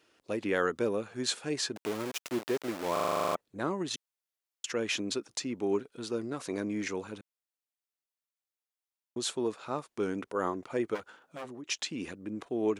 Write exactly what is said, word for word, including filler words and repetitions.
Lady Arabella, whose face had blanched to a deadly white, now resumed demonstrations at the tea-board as though nothing unusual had happened. It was full of half-burned brown paper over which tea had been poured.